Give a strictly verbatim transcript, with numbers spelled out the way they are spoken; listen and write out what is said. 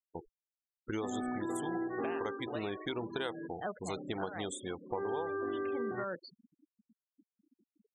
приложив к лицу пропитанную эфиром тряпку, затем отнес ее в подвал